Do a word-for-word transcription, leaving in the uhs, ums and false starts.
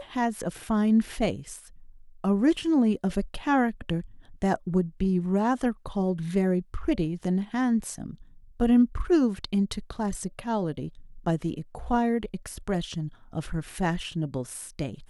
has a fine face, originally of a character that would be rather called very pretty than handsome, but improved into classicality by the acquired expression of her fashionable state.